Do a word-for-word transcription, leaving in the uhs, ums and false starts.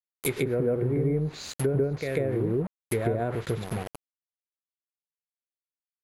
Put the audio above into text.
If your dreams don't scare you, they are too small.